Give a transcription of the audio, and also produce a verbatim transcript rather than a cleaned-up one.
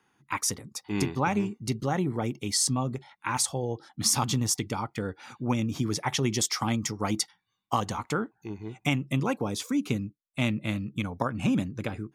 accident. Mm-hmm. Did Blatty did Blatty write a smug, asshole, misogynistic doctor when he was actually just trying to write a doctor? Mm-hmm. And and likewise, Friedkin and and you know Barton Heyman, the guy who